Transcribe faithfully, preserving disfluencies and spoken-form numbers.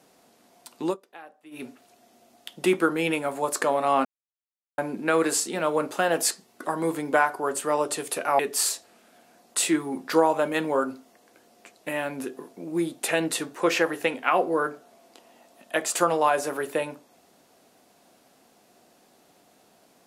look at the deeper meaning of what's going on and notice, you know, when planets are moving backwards relative to out, it's to draw them inward, and we tend to push everything outward, externalize everything,